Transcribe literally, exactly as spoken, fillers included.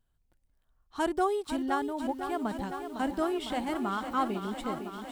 હરદૌઈ જિલ્લાનું મુખ્ય મથક હરદૌઈ શહેરમાં આવેલું છે.